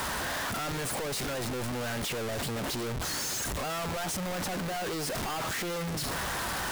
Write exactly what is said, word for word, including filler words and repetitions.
Um, and of course, you can always move them around to your liking, up to you. Um, last thing I want to talk about is options.